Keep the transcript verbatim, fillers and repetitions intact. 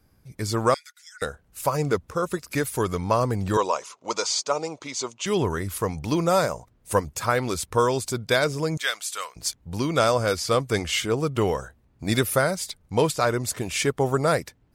is around the corner. Find the perfect gift for the mom in your life with a stunning piece of jewelry from Blue Nile. From timeless pearls to dazzling gemstones, Blue Nile has something she'll adore. Need it fast? Most items can ship overnight.